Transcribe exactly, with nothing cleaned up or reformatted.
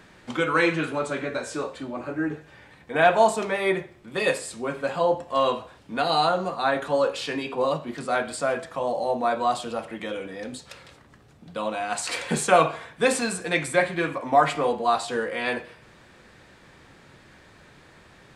good ranges once I get that seal up to one hundred. And I've also made this with the help of Nam. I call it Shaniqua because I've decided to call all my blasters after ghetto names. Don't ask. So this is an executive marshmallow blaster, and